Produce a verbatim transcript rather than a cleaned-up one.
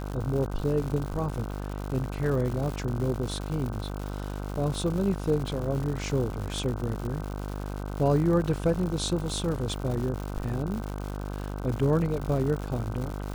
of more plague than profit in carrying out your noble schemes, while so many things are on your shoulders, Sir Gregory, while you are defending the civil service by your pen, adorning it by your conduct,